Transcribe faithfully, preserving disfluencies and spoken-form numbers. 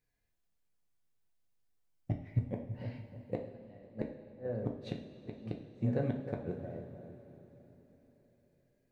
É, tipo, assim também, cara.